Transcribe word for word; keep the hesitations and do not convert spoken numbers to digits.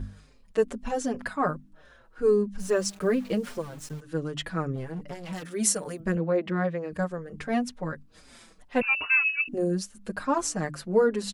that the peasant Karp, who possessed great influence in the village commune and had recently been away driving a government transport, had news that the Cossacks were destroying